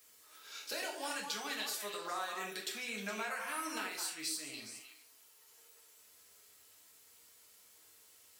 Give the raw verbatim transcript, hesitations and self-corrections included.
They don't want to join us for the ride in between, no matter how nice we seem.